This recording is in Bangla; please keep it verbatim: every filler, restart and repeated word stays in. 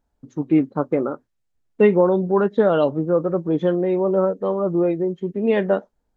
ছুটি থাকে না। তাই গরম পড়েছে আর অফিসে অতটা প্রেশার নেই বলে হয়তো আমরা দু একদিন ছুটি নিয়ে একটা